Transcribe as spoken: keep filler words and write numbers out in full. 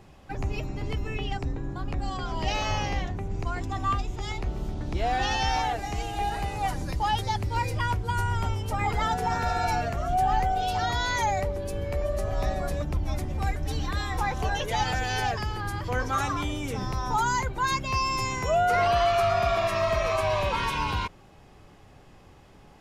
For safe delivery of Mommy ko. Yes! For the license. Yes! Yes! For the for love life. For love life. For P R. For P R. For citizenship. For money. For money.